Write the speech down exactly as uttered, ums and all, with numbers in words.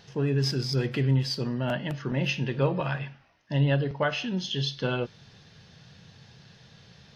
Hopefully this is uh, giving you some uh, information to go by. Any other questions? Just uh,